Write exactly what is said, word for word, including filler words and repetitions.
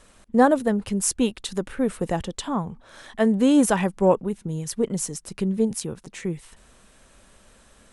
None of them can speak to the proof without a tongue, and these I have brought with me as witnesses to convince you of the truth.